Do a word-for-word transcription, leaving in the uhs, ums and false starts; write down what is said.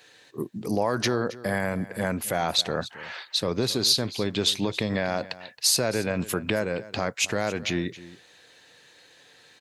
larger and and faster. So this is simply just looking at set it and forget it type strategy.